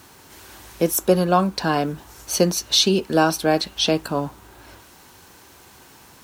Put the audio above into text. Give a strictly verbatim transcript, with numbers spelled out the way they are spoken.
It's been a long time since she last read Chekhov.